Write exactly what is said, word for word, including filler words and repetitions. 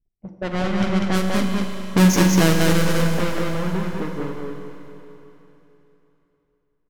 Estaban